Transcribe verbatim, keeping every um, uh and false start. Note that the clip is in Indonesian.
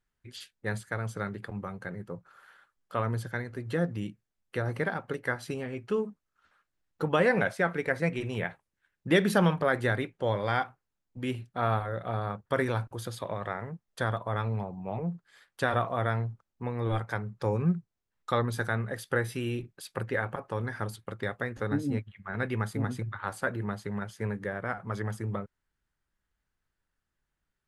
yang sekarang sedang dikembangkan itu. Kalau misalkan itu jadi, kira-kira aplikasinya itu, kebayang nggak sih aplikasinya gini ya? Dia bisa mempelajari pola bih, uh, uh, perilaku seseorang, cara orang ngomong, cara orang mengeluarkan tone. Kalau misalkan ekspresi seperti apa, tone-nya harus seperti apa, intonasinya Mm-mm. gimana di Mm-mm. masing-masing bahasa, di masing-masing negara, masing-masing bangsa.